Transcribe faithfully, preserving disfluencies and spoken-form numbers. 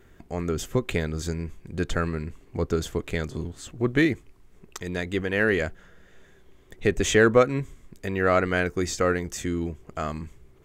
on those foot candles and determine what those foot candles would be in that given area. Hit the share button, and you're automatically starting to um,